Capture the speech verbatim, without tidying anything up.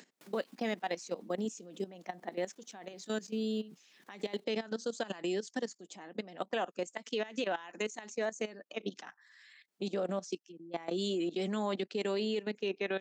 bue- que me pareció buenísimo. Yo me encantaría escuchar eso así, allá él pegando sus alaridos para escuchar, primero que la orquesta que iba a llevar de salsa iba a ser épica. Y yo no, si quería ir, y yo no, yo quiero irme, que quiero